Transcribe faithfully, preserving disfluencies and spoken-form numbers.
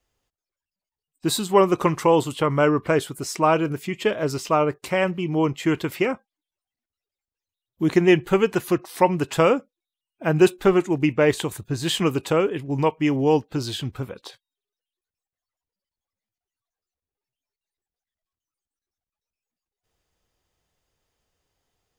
This is one of the controls which I may replace with the slider in the future, as the slider can be more intuitive here. We can then pivot the foot from the toe, and this pivot will be based off the position of the toe. It will not be a world position pivot.